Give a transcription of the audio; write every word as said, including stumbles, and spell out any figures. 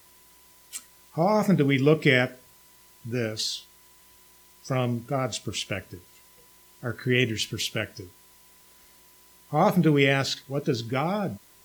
How often do we look at this from God's perspective, our Creator's perspective? How often do we ask, what does God